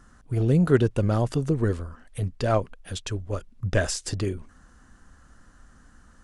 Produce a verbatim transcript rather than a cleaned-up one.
We lingered at the mouth of the river in doubt as to what best to do.